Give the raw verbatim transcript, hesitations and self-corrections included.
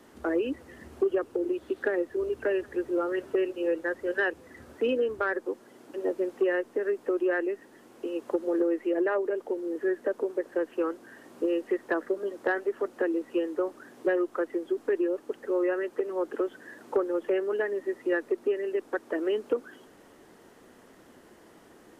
país, cuya política es única y exclusivamente del nivel nacional. Sin embargo, en las entidades territoriales, eh, como lo decía Laura al comienzo de esta conversación, eh, se está fomentando y fortaleciendo la educación superior, porque obviamente nosotros conocemos la necesidad que tiene el departamento